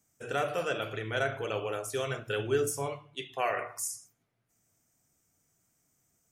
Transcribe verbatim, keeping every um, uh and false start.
Se trata de la primera colaboración entre Wilson y Parks.